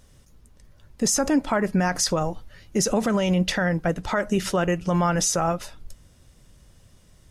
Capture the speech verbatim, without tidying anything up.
The southern part of Maxwell is overlain in turn by the partly flooded Lomonosov.